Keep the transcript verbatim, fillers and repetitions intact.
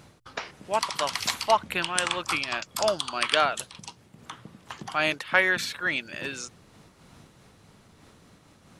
What the fuck am I looking at? Oh my god. My entire screen is...